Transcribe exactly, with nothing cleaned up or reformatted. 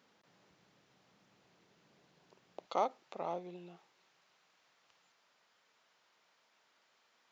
как правильно